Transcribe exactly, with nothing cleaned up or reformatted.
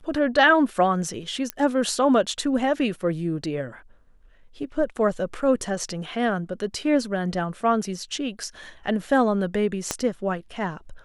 Put her down, Phronsie. She's ever so much too heavy for you, dear." He put forth a protesting hand, but the tears ran down Phronsie's cheeks and fell on the baby's stiff white cap.